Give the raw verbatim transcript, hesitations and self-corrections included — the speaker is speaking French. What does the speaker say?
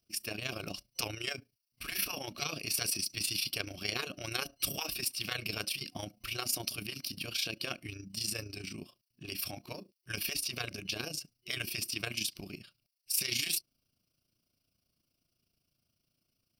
extérieur, alors tant mieux. Plus fort encore, et ça c'est spécifique à Montréal, on a trois festivals gratuits en plein centre-ville qui durent chacun une dizaine de jours. Les Franco, le festival de jazz et le festival Juste pour rire. C'est juste